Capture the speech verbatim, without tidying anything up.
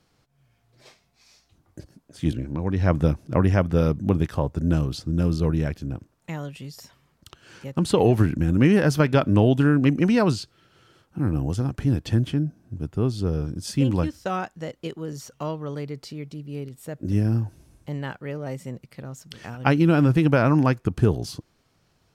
Excuse me. I already have the, I already have the, what do they call it? The nose. The nose is already acting up. Allergies. Yep. I'm so over it, man. Maybe as I gotten older, maybe, maybe I was, I don't know, was I not paying attention? But those, uh, it seemed like you thought that it was all related to your deviated septum. Yeah. And not realizing it could also be allergies. I, you know, and the thing about it, I don't like the pills.